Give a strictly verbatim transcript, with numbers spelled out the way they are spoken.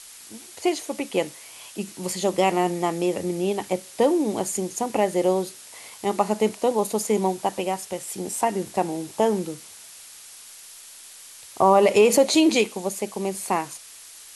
seja se for pequeno, e você jogar na na mesa menina, é tão, assim, tão prazeroso, é um passatempo tão gostoso você montar, pegar as pecinhas, sabe, ficar montando. Olha, esse eu te indico você começar.